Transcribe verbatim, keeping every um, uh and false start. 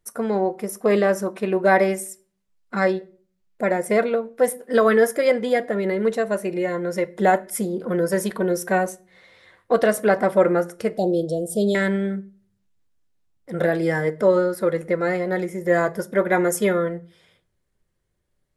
Es como qué escuelas o qué lugares hay para hacerlo. Pues lo bueno es que hoy en día también hay mucha facilidad, no sé, Platzi o no sé si conozcas otras plataformas que también ya enseñan en realidad de todo sobre el tema de análisis de datos, programación.